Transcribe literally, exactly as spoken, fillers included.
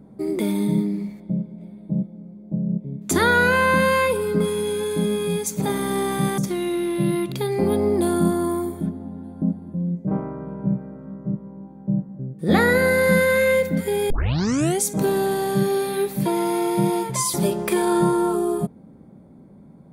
Time is faster than we know. Life is perfect as we go.